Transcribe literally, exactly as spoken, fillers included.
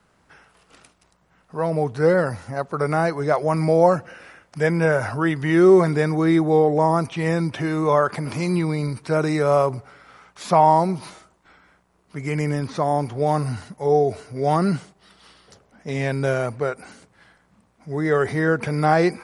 We're almost there. After tonight, we got one more, then the review, and then we will launch into our continuing study of Psalms, beginning in Psalms one oh one. And uh, but we are here tonight